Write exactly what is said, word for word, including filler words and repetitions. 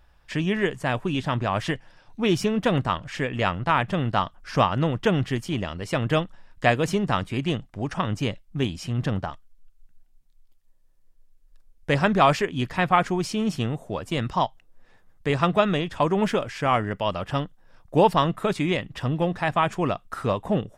十一日在会议上表示，卫星政党是两大政党耍弄政治伎俩的象征，改革新党决定不创建卫星政党。北韩表示已开发出新型火箭炮。北韩官媒朝中社十二日报道称，国防科学院成功开发出了可控